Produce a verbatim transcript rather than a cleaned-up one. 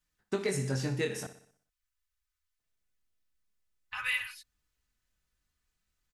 ¿Tú qué situación tienes? A ver,